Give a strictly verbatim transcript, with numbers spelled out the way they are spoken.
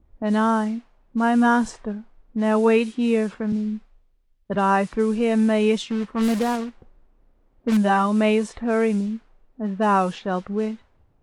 And I, my master, now wait here for me, that I through him may issue from the doubt, and thou mayst hurry me, as thou shalt wish.